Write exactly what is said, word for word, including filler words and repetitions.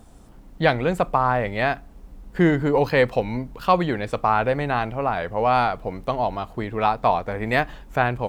อย่างเรื่องสปาอย่างเงี้ยคือคือโอเคผมเข้าไปอยู่ในสปาได้ไม่นานเท่าไหร่เพราะว่าผมต้องออกมาคุยธุระต่อแต่ทีเนี้ยแฟนผม